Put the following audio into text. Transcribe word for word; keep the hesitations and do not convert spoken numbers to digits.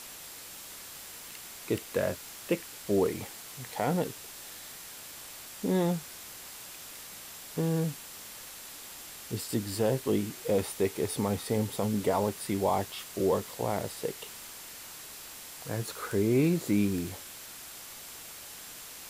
Get that thick boy. Kind of. Yeah. Yeah. It's exactly as thick as my Samsung Galaxy Watch four Classic. That's crazy.